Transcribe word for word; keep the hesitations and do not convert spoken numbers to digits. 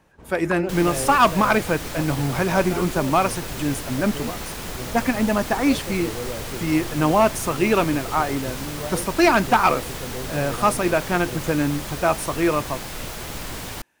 فإذا من الصعب معرفة أنه هل هذه الأنثى مارست الجنس أم لم تمارس. لكن عندما تعيش في في نواة صغيرة من العائلة تستطيع أن تعرف، خاصة إذا كانت مثلا فتاة صغيرة